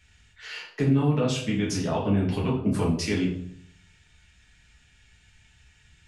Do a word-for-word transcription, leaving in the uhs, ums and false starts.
Genau das spiegelt sich auch in den Produkten von Tierli